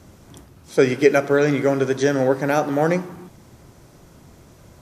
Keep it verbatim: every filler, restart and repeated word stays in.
So you're getting up early and you're going to the gym and working out in the morning?